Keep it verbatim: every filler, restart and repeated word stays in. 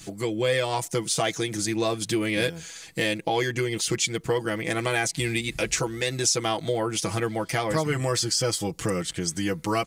will go way off the cycling because he loves doing it, yeah. and all you're doing is switching the programming. And I'm not asking you to eat a tremendous amount more, just one hundred more calories. Probably a more successful approach because the abrupt